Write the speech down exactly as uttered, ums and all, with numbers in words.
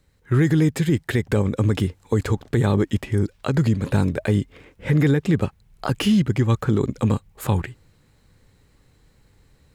Regulatory crackdown ꯑꯃꯒꯤ ꯑꯣꯏꯊꯣꯛꯄ ꯌꯥꯕ ꯏꯊꯤꯜ ꯑꯗꯨꯒꯤ ꯃꯇꯥꯡꯗ ꯑꯩ ꯍꯦꯟꯒꯠꯂꯛꯂꯤꯕ ꯑꯀꯤꯕꯒꯤ ꯋꯥꯈꯜꯂꯣꯟ ꯑꯃ ꯐꯥꯎꯔꯤ ꯫